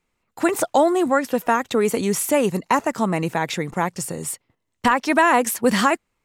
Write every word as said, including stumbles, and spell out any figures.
Quince only works with factories that use safe and ethical manufacturing practices. Pack your bags with high